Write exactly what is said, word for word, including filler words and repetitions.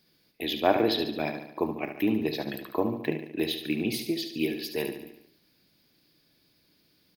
Es va reservar compartint-les amb el comte les primícies i els Delme.